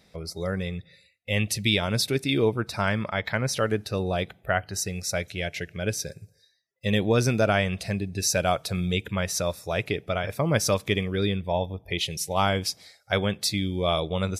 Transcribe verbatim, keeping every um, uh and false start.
I was learning. And to be honest with you, over time, I kind of started to like practicing psychiatric medicine. And it wasn't that I intended to set out to make myself like it, but I found myself getting really involved with patients' lives. I went to uh, one of the